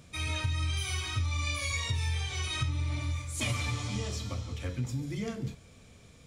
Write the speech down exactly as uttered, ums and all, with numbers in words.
Yes, but what happens in the end?